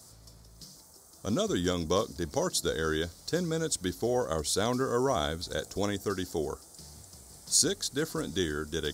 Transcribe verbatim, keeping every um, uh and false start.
Another young buck departs the area ten minutes before our sounder arrives at twenty thirty-four. Six different deer did a